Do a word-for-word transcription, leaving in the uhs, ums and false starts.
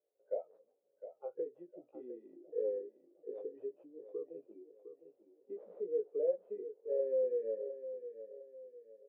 Acredito que é, esse objetivo foi cumprido. Isso se reflete é,